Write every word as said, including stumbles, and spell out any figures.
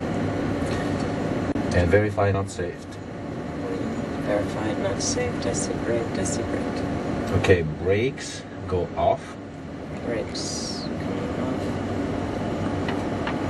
And verify not saved. Verified not saved. I see brake. I see brake. Okay, brakes go off. Brakes.